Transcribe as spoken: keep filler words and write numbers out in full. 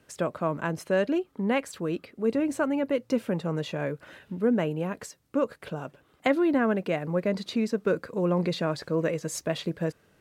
dot com. And thirdly, next week, we're doing something a bit different on the show, Remainiac's Book Club. Every now and again, we're going to choose a book or longish article that is especially personal